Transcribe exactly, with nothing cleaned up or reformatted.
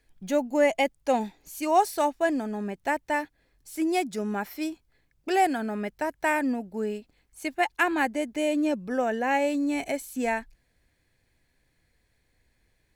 Dzogoe etɔ̃ siwo sɔ ƒe nɔnɔmetata si nye dzomafi kple nɔnɔmetata nogoe si ƒe amadede nye blɔ lae nye esia.